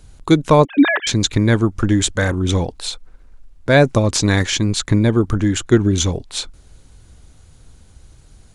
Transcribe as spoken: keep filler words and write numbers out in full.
Good thoughts and actions can never produce bad results. Bad thoughts and actions can never produce good results.